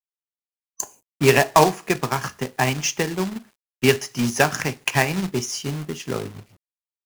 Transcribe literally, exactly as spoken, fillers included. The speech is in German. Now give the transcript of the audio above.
Ihre aufgebrachte Einstellung wird die Sache kein bisschen beschleunigen.